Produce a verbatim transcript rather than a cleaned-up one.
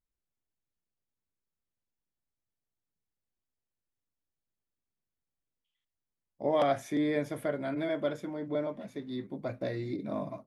O así, Enzo Fernández me parece muy bueno para ese equipo, para estar ahí, no.